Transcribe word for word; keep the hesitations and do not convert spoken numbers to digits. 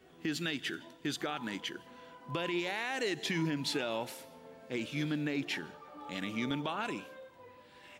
his nature, his God nature. But he added to himself a human nature and a human body.